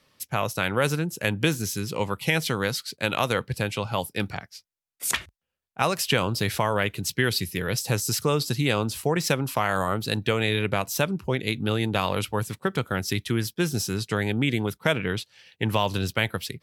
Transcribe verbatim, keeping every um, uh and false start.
Palestine residents and businesses over cancer risks and other potential health impacts. Alex Jones, a far-right conspiracy theorist, has disclosed that he owns forty-seven firearms and donated about seven point eight million dollars worth of cryptocurrency to his businesses during a meeting with creditors involved in his bankruptcy.